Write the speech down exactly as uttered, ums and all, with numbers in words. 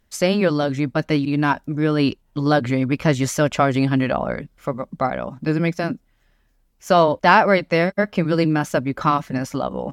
saying you're luxury, but that you're not really luxury because you're still charging one hundred dollars for bridal. Does it make sense? So that right there can really mess up your confidence level.